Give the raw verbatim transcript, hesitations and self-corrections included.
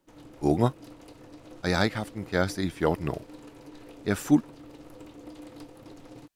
unger, og jeg har ikke haft en kæreste i fjorten år. Jeg er fuld